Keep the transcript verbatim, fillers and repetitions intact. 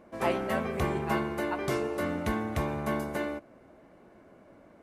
ay napi ang